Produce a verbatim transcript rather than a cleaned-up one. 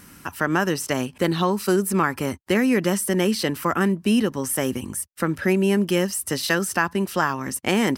For Mother's Day, then Whole Foods Market. They're your destination for unbeatable savings. From premium gifts to show-stopping flowers and